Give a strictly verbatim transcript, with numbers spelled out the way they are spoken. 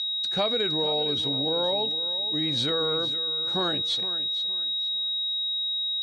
coveted role is a world reserve currency.